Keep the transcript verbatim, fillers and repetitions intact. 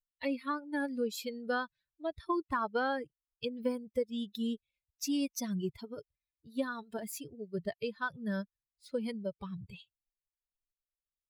ꯑꯩꯍꯥꯛꯅ ꯂꯣꯏꯁꯤꯟꯕ ꯃꯊꯧ ꯇꯥꯕ ꯏꯟꯚꯦꯟꯇꯔꯤꯒꯤ ꯆꯦ ꯆꯥꯡꯒꯤ ꯊꯕꯛ ꯌꯥꯝꯕ ꯑꯁꯤ ꯎꯕꯗ ꯑꯩꯍꯥꯛꯅ ꯁꯣꯏꯍꯟꯕ ꯄꯥꯝꯗꯦ ꯫